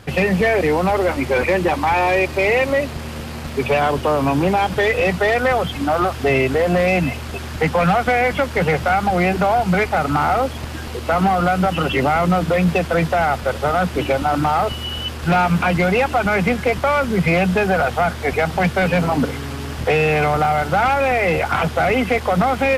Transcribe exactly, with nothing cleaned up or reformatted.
Esencia de una organización llamada E P L, que se autodenomina E P L o si no del E L N. Se conoce eso, que se estaban moviendo hombres armados, estamos hablando aproximadamente de unos veinte, treinta personas que se han armado, la mayoría, para no decir que todos, disidentes de las FARC, que se han puesto ese nombre. Pero la verdad, eh, hasta ahí se conoce